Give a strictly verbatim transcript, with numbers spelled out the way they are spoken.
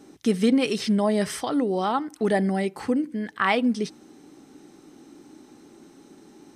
gewinne ich neue Follower oder neue Kunden eigentlich